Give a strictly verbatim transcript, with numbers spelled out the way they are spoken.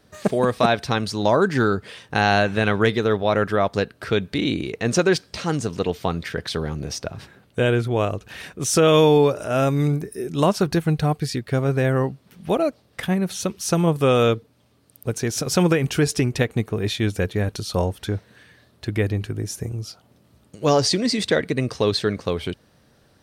four or five times larger uh, than a regular water droplet could be. And so there's tons of little fun tricks around this stuff. That is wild. So um, lots of different topics you cover there. What are kind of some, some of the, let's say, some of the interesting technical issues that you had to solve to to get into these things? Well, as soon as you start getting closer and closer